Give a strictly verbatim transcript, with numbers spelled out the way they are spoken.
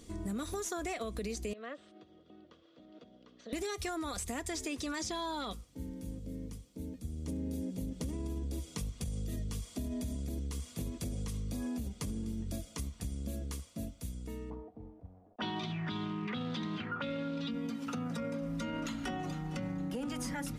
生放送でお送りしています。それでは今日もスタートしていきましょう。